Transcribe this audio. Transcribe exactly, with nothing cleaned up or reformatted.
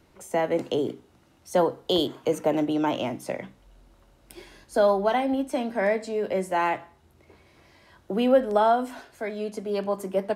seven, eight. So eight is going to be my answer. So what I need to encourage you is that we would love for you to be able to get the